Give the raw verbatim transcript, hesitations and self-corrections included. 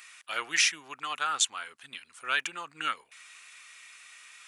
I wish you would not ask my opinion, for I do not know.